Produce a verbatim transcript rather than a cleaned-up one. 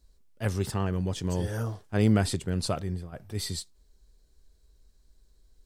every time and watch them all. Deal. And he messaged me on Saturday and he's like, this is